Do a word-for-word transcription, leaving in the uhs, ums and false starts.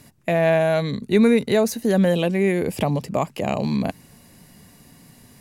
Eh, jo, men jag och Sofia mejlade ju fram och tillbaka om